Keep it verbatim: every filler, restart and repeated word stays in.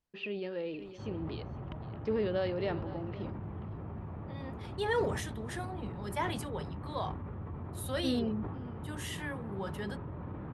是因为性别，就会觉得有点不公平。嗯，因为我是独生女，我家里就我一个，所以就是我觉得